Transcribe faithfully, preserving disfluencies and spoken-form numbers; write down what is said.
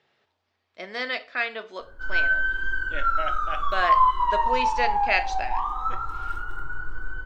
And then it kind of looked planted. But the police didn't catch that.